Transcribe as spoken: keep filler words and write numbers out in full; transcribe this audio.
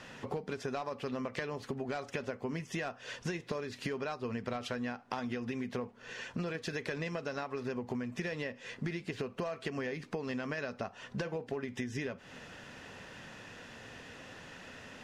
Ко председавачот на Македонско-бугарската комисија за историски и образовни прашања Ангел Димитров, но рече дека нема да навлезе во коментирање, бидејќи со тоа ќе му ја исполни намерата да го политизира.